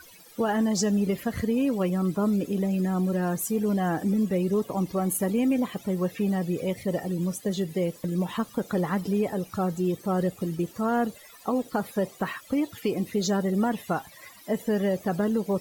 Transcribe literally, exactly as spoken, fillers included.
وأنا جميلة فخري، وينضم إلينا مراسلنا من بيروت أنطوان سلامة لحتى يوفينا بآخر المستجدات. المحقق العدلي القاضي طارق البطار أوقف التحقيق في انفجار المرفأ إثر تبلغ